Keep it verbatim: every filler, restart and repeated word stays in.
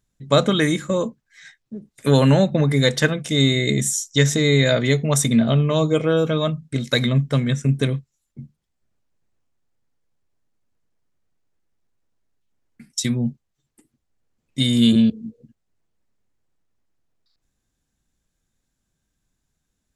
Pato le dijo, o no, como que cacharon que s- ya se había como asignado el nuevo guerrero dragón y el Taquilón también se enteró. Sí, po. Y